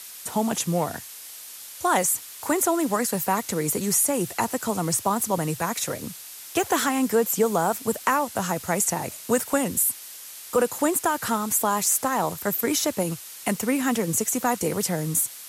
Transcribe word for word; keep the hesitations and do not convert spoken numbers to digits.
So much more. Plus, Quince only works with factories that use safe, ethical, and responsible manufacturing. Get the high-end goods you'll love without the high price tag with Quince. Go to quince dot com slash style for free shipping and three sixty-five day returns.